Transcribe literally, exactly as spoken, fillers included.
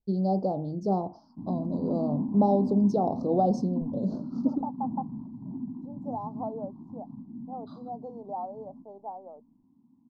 应该改名叫嗯那个猫宗教和外星人。听起来好有趣，那我今天跟你聊的也非常有趣。